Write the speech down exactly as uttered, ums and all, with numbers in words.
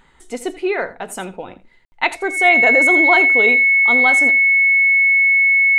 disappear at some point. Experts say that is unlikely unless an